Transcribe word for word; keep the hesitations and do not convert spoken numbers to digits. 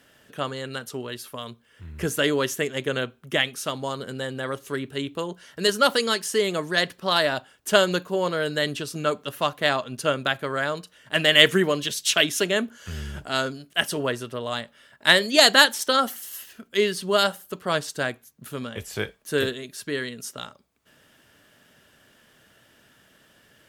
come in. That's always fun because mm. they always think they're going to gank someone and then there are three people. And there's nothing like seeing a red player turn the corner and then just nope the fuck out and turn back around and then everyone just chasing him. Mm. Um, that's always a delight. And yeah, that stuff is worth the price tag for me it's a, to it, experience that.